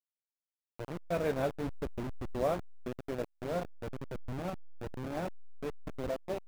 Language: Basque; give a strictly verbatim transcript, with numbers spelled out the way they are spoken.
Herritarren ahalduntze politikoa, federazioa, berdintasuna, bermea, beste gorako